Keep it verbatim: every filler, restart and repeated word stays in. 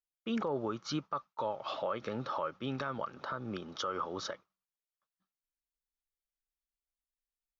邊個會知北角海景台邊間雲吞麵最好食